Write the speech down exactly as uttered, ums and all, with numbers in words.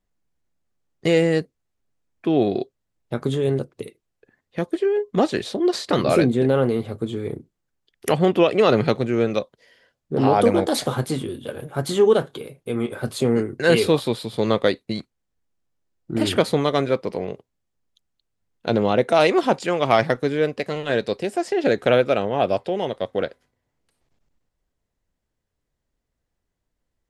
えーっと、ひゃくじゅうえんだって。ひゃくじゅうえんマジそんなしたんだあれって。にせんじゅうななねんひゃくじゅうえん。あ、本当だ。今でもひゃくじゅうえんだ。ああ、でも、元が確かはちじゅうじゃない ?はちじゅうご だっけ？ エムはちじゅうよんエー ね、そうは。そうそうそう、なんかいい、確かうん。そんな感じだったと思う。あ、でもあれか、エムはちじゅうよん がひゃくじゅうえんって考えると、偵察戦車で比べたらまあ妥当なのか、これ。